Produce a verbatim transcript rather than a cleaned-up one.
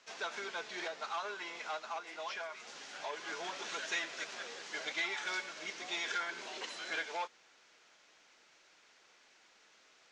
Dafür natürlich an alle, an alle Leute, auch über hundertprozentig übergehen können, weitergehen können. Für den